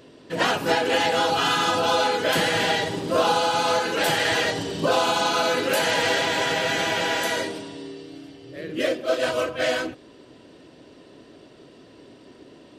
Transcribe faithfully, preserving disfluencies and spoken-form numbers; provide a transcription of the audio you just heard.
¡La febrero va a volver! ¡Volver! ¡Volver! El viento ya golpea.